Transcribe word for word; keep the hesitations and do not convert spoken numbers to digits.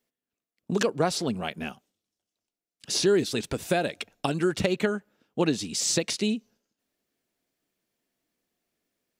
Look at wrestling right now. Seriously, it's pathetic. Undertaker, what is he, sixty?